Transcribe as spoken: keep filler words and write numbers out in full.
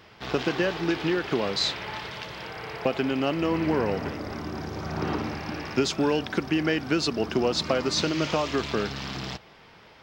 that the dead live near to us, but in an unknown world. This world could be made visible to us by the cinematographer,